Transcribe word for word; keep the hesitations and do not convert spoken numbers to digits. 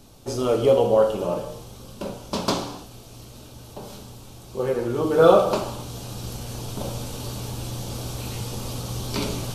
There's a yellow marking on it. Go ahead and lube it up.